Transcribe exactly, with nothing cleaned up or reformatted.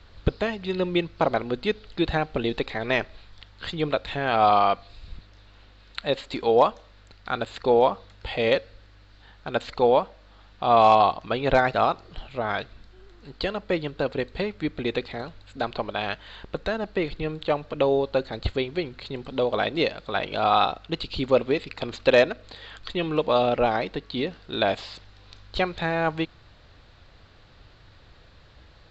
bật tay dương lâm biên bản bản một tiết cứ tham phần liều tới kháng nè khi nhôm đặt tha sto underscore page underscore mấy right đó right chắc là pe nhôm tờ về page vi phần liều tới kháng đam thầm đà bật tay là pe nhôm trong đồ tới kháng chỉ vinh vinh nhôm đồ cái này nè cái này nó chỉ keyword với constraint nhôm lục right tới chia less chăm tha vi